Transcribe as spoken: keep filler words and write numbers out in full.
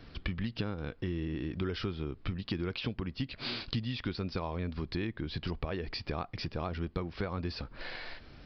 publique hein, et de la chose publique et de l'action politique qui disent que ça ne sert à rien de voter, que c'est toujours pareil, et cetera, et cetera. Je ne vais pas vous faire un dessin.